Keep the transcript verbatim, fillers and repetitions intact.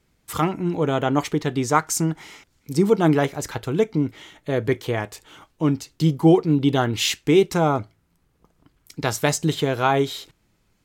Franken oder dann noch später die Sachsen, sie wurden dann gleich als Katholiken äh, bekehrt. Und die Goten, die dann später das westliche Reich